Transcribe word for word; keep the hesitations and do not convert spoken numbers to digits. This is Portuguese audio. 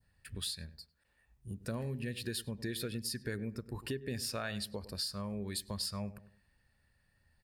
por cento. Então, diante desse contexto, a gente se pergunta por que pensar em exportação ou expansão